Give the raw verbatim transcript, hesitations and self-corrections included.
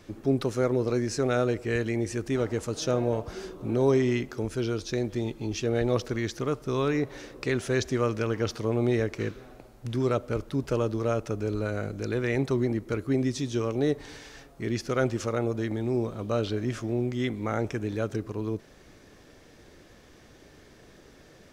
Il punto fermo tradizionale, che è l'iniziativa che facciamo noi Confesercenti insieme ai nostri ristoratori, che è il Festival della Gastronomia, che dura per tutta la durata del, dell'evento, quindi per quindici giorni i ristoranti faranno dei menù a base di funghi ma anche degli altri prodotti.